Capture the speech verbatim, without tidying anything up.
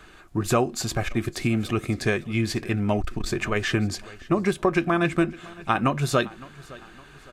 results, especially for teams looking to use it in multiple situations, not just project management, uh, not just like